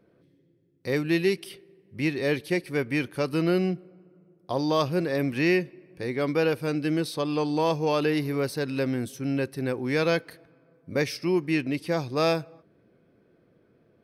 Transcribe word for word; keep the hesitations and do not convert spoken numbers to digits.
Evlilik, bir erkek ve bir kadının Allah'ın emri, Peygamber Efendimiz sallallahu aleyhi ve sellemin sünnetine uyarak meşru bir nikahla